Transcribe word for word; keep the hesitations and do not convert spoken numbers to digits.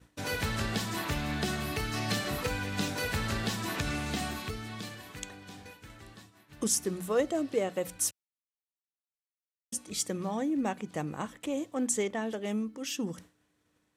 Aus dem Voida B R F zwei ist der Marie Marita Marquet und Sedalrem Bouchour.